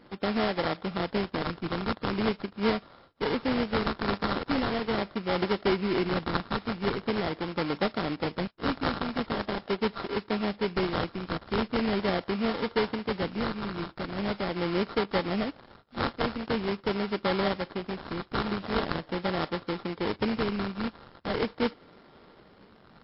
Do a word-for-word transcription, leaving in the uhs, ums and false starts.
है, अगर आपको हाथों पैरों की रंगत पहली हो चुकी है तो इसे ये जोड़ा थोड़ा सा, इसके अलावा अगर आपकी बॉडी का कोई भी एरिया ब्लैक है तो ये इसे लाइटन करने का काम करता है। इस लोशन के साथ आपको कुछ इस तरह से डे लाइटिंग का फेशियल मिल जाते हैं। इस फेशियल को जब भी आपने यूज करना है तो आपने मेक श्योर करना है इस फेशियल को यूज करने से पहले आप अच्छे से शेप कर लीजिए। आफ्टर देन आप इस फेशियल को ओपन कर लीजिए और इसके